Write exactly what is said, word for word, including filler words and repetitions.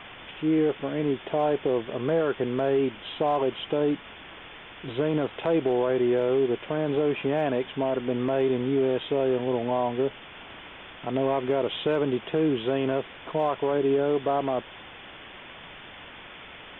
here for any type of American-made solid-state Zenith table radio. The Transoceanics might have been made in U S A a little longer. I know I've got a seventy-two Zenith clock radio by my